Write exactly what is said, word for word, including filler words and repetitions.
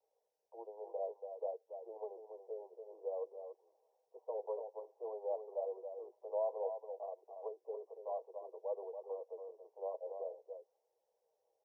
putting in that, that, that game-winning game to shootout. The celebration filling up for that. It was, it was phenomenal. Um, a great day for soccer. The weather was perfect. It was not, again,